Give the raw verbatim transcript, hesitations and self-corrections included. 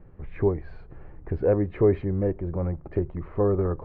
choice, because every choice you make is going to take you further